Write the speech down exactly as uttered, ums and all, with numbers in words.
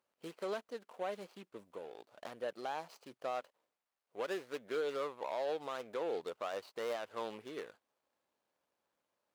He collected quite a heap of gold, and at last he thought, "What is the good of all my gold if I stay at home here?"